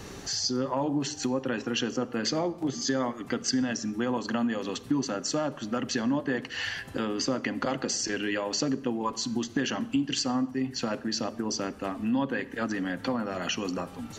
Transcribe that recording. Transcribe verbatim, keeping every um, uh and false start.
Augusts, otrais, trešais, ceturtais augusts, jā, kad svinēsim lielos grandiozos pilsētas svētkus, darbs jau notiek, svētkiem karkas ir jau sagatavots, būs tiešām interesanti svētki visā pilsētā. Noteikti atzīmējiet kalendārā šos datumus.